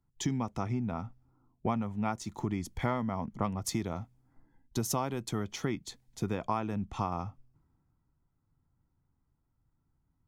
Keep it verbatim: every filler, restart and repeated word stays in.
Tumatahina, one of Ngāti Kuri's paramount rangatira, decided to retreat to their island pa.